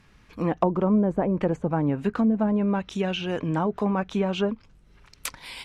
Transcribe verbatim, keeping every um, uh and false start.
ogromne zainteresowanie wykonywaniem makijaży, nauką makijaży.